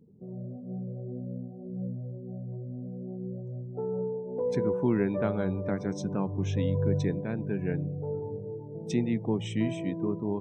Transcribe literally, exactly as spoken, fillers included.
这个妇人当然大家知道不是一个简单的人，经历过许许多多